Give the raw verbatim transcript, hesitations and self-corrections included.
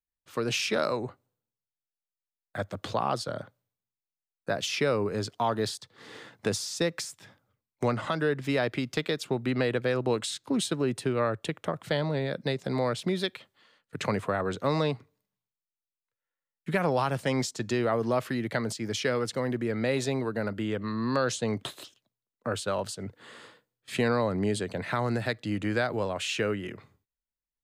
for the show at the Plaza. That show is August the sixth. one hundred V I P tickets will be made available exclusively to our TikTok family at Nathan Morris Music for twenty-four hours only. You've got a lot of things to do. I would love for you to come and see the show. It's going to be amazing. We're going to be immersing ourselves in funeral and music. And how in the heck do you do that? Well, I'll show you.